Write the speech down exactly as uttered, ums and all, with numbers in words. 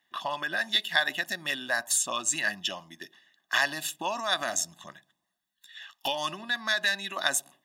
کاملا یک حرکت ملت سازی انجام میده. الفبا رو عوض میکنه. قانون مدنی رو از